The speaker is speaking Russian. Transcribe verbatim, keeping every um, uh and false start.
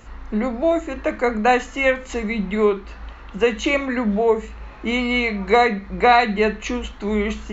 Любовь — это когда сердце ведет. Зачем любовь? Или гадят, чувствуешь себя?